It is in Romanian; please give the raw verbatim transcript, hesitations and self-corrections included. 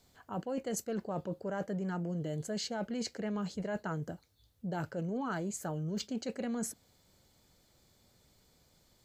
Apoi te speli cu apă curată din abundență și aplici crema hidratantă. Dacă nu ai sau nu știi ce cremă